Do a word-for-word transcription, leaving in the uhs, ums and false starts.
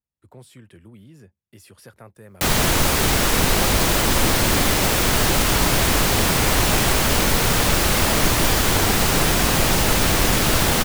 Consulte Louise et sur certains thèmes...